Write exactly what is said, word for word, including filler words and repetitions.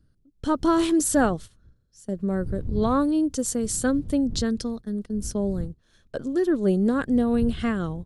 Papa himself," said Margaret, longing to say something gentle and consoling, but literally not knowing how.